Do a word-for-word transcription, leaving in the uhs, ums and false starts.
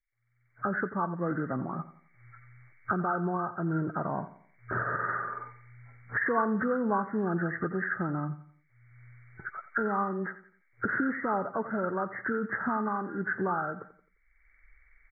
I should probably do them more. And by more, I mean at all. So I'm doing walking lunges with this trainer. And he said, okay, let's do ten on each leg.